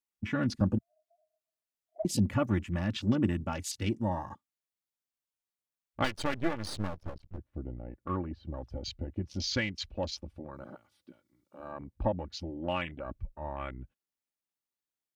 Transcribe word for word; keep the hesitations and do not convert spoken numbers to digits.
insurance company and coverage match limited by state law. All right, so I do have a smell test pick for tonight, early smell test pick. It's the Saints plus the four and a half. Um, Publix lined up on